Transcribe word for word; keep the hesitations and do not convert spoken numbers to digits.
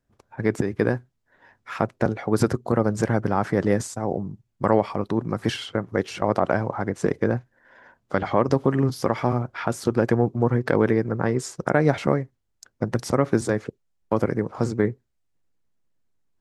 حاجات زي كده. حتى الحجوزات الكورة بنزلها بالعافية، اللي هي الساعة وأقوم مروح على طول، مفيش مبقتش أقعد على القهوة حاجات زي كده. فالحوار ده كله الصراحة حاسه دلوقتي م- مرهق أوي ليا، إن أنا عايز أريح شوية. فأنت بتتصرف إزاي في الفترة دي، بتحس بإيه؟